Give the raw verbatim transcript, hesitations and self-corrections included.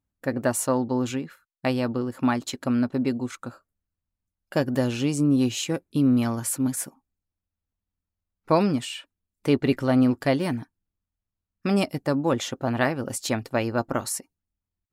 когда Сол был жив, а я был их мальчиком на побегушках. Когда жизнь еще имела смысл. Помнишь, ты преклонил колено? Мне это больше понравилось, чем твои вопросы.